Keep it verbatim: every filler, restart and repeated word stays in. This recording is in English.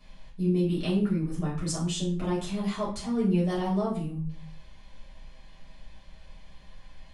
You may be angry with my presumption, but I can't help telling you that I love you.